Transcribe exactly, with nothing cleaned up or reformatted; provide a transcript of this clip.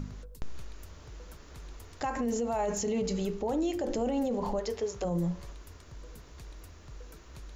Как называются люди в Японии, которые не выходят из дома?